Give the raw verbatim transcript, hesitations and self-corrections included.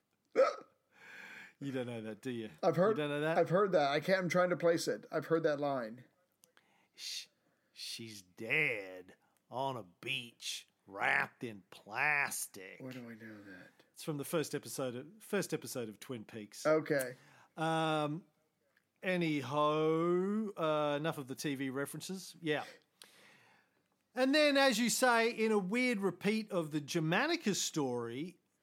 You don't know that, do you? I've heard. You don't know that? I've heard that. I can't. I'm trying to place it. I've heard that line. She, she's dead on a beach, wrapped in plastic. Where do I know that? It's from the first episode. Of, first episode of Twin Peaks. Okay. Um. Anyhow, uh, enough of the T V references. Yeah. And then, as you say, in a weird repeat of the Germanicus story,